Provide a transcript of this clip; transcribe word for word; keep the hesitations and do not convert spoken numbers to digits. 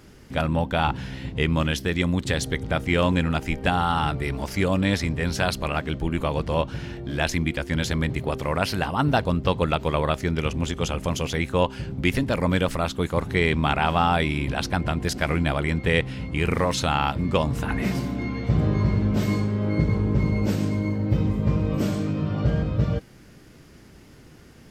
Calmoca en Monesterio, mucha expectación en una cita de emociones intensas para la que el público agotó las invitaciones en veinticuatro horas. La banda contó con la colaboración de los músicos Alfonso Seijo, Vicente Romero Frasco y Jorge Marava, y las cantantes Carolina Valiente y Rosa González.